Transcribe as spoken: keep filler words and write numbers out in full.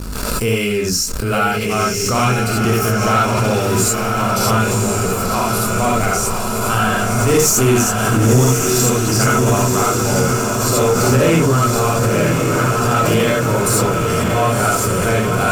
is that I've gone into different rabbit holes on the podcast, and this is one sort of example of rabbit hole. So today we're on top of the air code, so the podcast, okay?